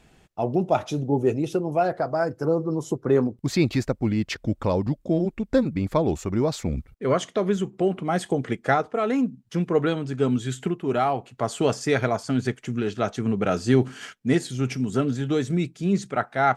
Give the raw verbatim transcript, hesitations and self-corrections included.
algum partido governista não vai acabar entrando no Supremo. O cientista político Cláudio Couto também falou sobre o assunto. Eu acho que talvez o ponto mais complicado, para além de um problema, digamos, estrutural, que passou a ser a relação executivo-legislativo no Brasil nesses últimos anos, de dois mil e quinze para cá,